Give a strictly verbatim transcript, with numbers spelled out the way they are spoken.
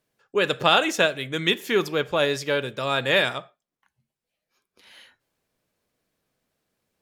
where the party's happening. The midfield's where players go to die now.